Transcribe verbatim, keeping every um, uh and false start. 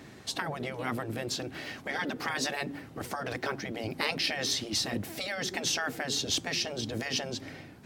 Start with you, Reverend Vincent. We heard the president refer to the country being anxious. He said fears can surface, suspicions, divisions.